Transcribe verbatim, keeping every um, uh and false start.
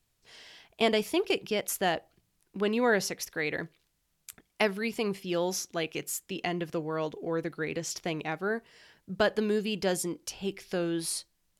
And I think it gets that when you are a sixth grader, everything feels like it's the end of the world or the greatest thing ever, but the movie doesn't take those